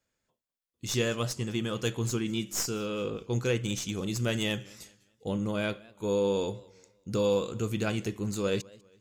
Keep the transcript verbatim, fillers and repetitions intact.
že vlastně nevíme o té konzoli nic konkrétnějšího. Nicméně ono jako do, do vydání té konzole